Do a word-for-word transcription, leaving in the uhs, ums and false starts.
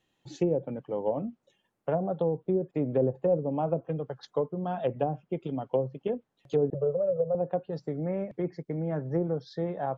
ουσία των εκλογών, πράγμα το οποίο την τελευταία εβδομάδα πριν το πραξικόπημα εντάθηκε, κλιμακώθηκε και την προηγούμενη εβδομάδα κάποια στιγμή υπήρξε και μία δήλωση